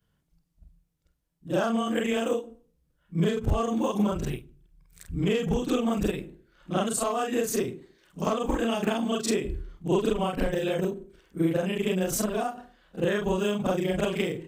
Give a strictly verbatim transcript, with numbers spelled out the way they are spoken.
జగన్మోహన్ రెడ్డి గారు మీ పోరంబోకు మంత్రి, మీ బూతుల మంత్రి నన్ను సవాల్ చేసి గొల్లపూడి నా గ్రామం వచ్చి బూతులు మాట్లాడేలాడు. వీటన్నిటికీ నిరసనగా రేపు ఉదయం పది గంటలకి